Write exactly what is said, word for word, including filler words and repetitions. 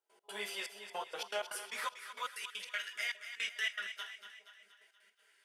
If you want the shots, we go every damn time.